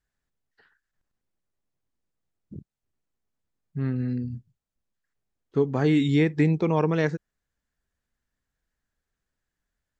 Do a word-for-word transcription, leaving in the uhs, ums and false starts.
हम्म। तो भाई ये दिन तो नॉर्मल ऐसे।